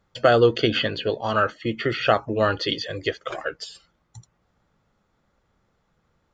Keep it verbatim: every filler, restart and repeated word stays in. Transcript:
by locations will honor future shop warranties and gift cards.